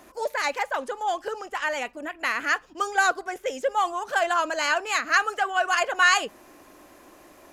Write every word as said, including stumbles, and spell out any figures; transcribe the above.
กูสายแค่สองชั่วโมงคือมึงจะอะไรกับกูนักหนาฮะมึงรอกูเป็นสี่ชั่วโมงกูก็เคยรอมาแล้วเนี่ยฮะมึงจะโวยวายทำไม